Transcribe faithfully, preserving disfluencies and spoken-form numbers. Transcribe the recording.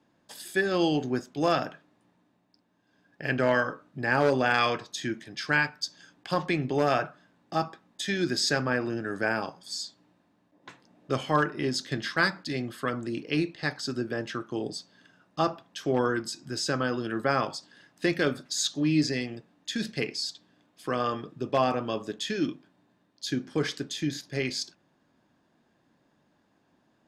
filled with blood and are now allowed to contract, pumping blood up to the semilunar valves. The heart is contracting from the apex of the ventricles up towards the semilunar valves. Think of squeezing toothpaste from the bottom of the tube to push the toothpaste